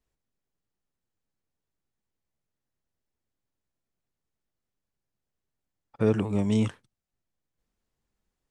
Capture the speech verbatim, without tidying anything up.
حلو جميل.